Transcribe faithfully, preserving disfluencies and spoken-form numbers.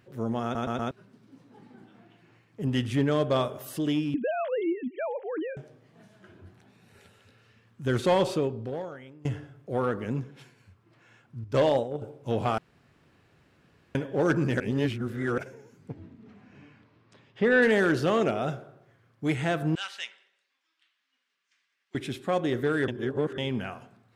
Vermont. And did you know about Flea Valley? There's also Boring, Oregon, Dull, Ohio, and Ordinary, Riviera. Here in Arizona, we have nothing, which is probably a very important name now.